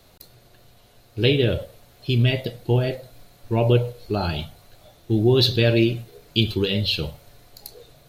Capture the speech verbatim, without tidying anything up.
Later, he met poet Robert Bly, who was very influential.